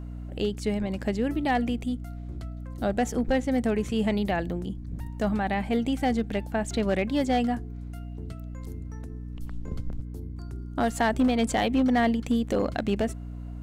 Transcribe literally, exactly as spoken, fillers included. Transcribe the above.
एक जो है मैंने खजूर भी डाल दी थी और बस ऊपर से मैं थोड़ी सी हनी डाल दूँगी तो हमारा हेल्दी सा जो ब्रेकफास्ट है वो रेडी हो जाएगा। और साथ ही मैंने चाय भी बना ली थी, तो अभी बस